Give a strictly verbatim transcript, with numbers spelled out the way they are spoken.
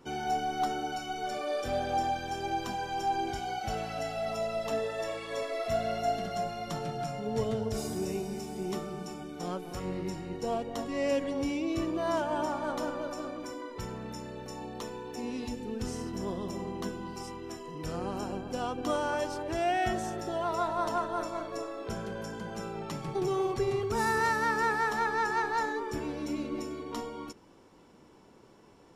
Termina e dos sonhos nada mais resta. No milagre